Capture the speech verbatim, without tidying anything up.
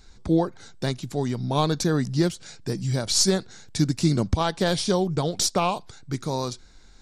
support. Thank you for your monetary gifts that you have sent to the Kingdom Podcast Show. Don't stop, because